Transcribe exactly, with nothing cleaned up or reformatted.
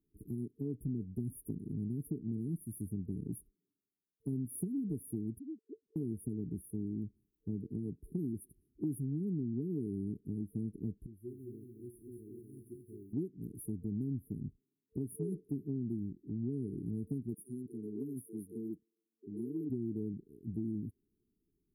our ultimate destiny. And that's what monasticism does. And celibacy, particularly celibacy of a priest, is one way, I think, of presenting this witness or dimension. It's not the only way. And I think what's happened in the West is they relegated the